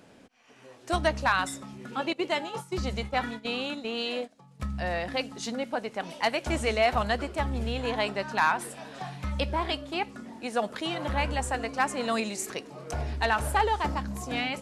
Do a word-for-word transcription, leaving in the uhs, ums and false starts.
Tour de classe. En début d'année, ici, j'ai déterminé les euh, règles. Je n'ai pas déterminé. Avec les élèves, on a déterminé les règles de classe. Et par équipe, ils ont pris une règle de la salle de classe et ils l'ont illustrée. Alors, ça leur appartient.